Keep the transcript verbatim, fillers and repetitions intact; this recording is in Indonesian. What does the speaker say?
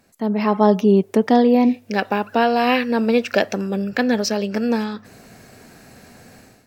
Sampai hafal gitu kalian? Nggak apa-apa lah, namanya juga temen, kan harus saling kenal.